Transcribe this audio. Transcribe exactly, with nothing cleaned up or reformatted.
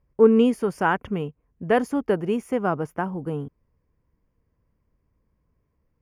انیس سو ساٹھ میں درس و تدریس سے وابستہ ہو گئیں۔